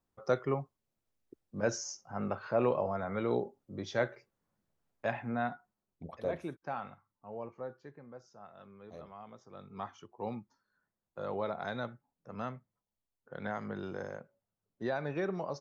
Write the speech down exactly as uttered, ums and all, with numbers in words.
تاكله، بس هندخله او هنعمله بشكل احنا الاكل مختلف. بتاعنا هو الفرايد تشيكن، بس اما يبقى حلو. معاه مثلا محشي كرنب، آه، ورق عنب، تمام. نعمل آه، يعني غير مؤثر